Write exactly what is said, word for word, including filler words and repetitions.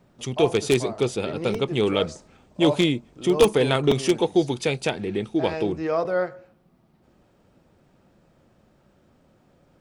Chúng tôi phải xây dựng cơ sở hạ tầng gấp nhiều lần. Nhiều khi, chúng tôi phải làm đường xuyên qua khu vực trang trại để đến khu bảo tồn.